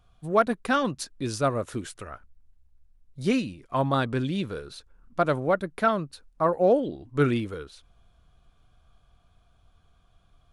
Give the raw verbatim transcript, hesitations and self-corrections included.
Of what account is Zarathustra? Ye are my believers, but of what account are all believers?